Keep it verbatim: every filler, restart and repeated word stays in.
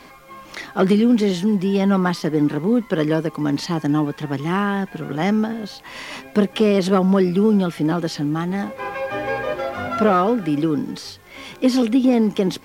El dilluns és un dia no massa ben rebut per allò de començar de nou a treballar, problemes, perquè es veu molt lluny al final de setmana. Però el dilluns és el dia en què ens